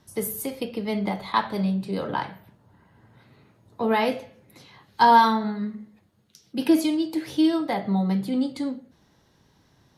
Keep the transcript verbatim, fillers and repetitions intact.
specific event that happened into your life. All right? Um, because you need to heal that moment. You need to